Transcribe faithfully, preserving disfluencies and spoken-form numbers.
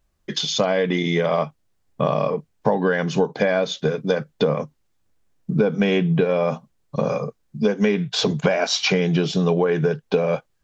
Society uh, uh, programs were passed that that uh, that made uh, uh, that made some vast changes in the way that uh,